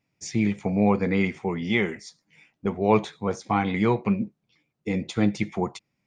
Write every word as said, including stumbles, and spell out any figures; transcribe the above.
sealed for more than eighty-four years, the vault was finally opened in twenty fourteen.